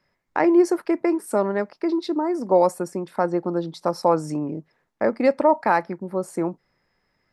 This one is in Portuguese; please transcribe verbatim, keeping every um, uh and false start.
Aí nisso eu fiquei pensando, né, o que que a gente mais gosta, assim, de fazer quando a gente tá sozinha? Aí eu queria trocar aqui com você um